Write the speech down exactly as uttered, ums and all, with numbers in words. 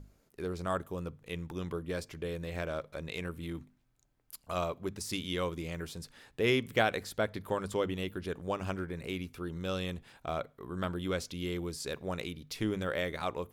there was an article in the in Bloomberg yesterday, and they had a an interview uh, with the C E O of the Andersons. They've got expected corn and soybean acreage at one hundred eighty-three million. Uh, remember, U S D A was at one eighty-two in their ag outlook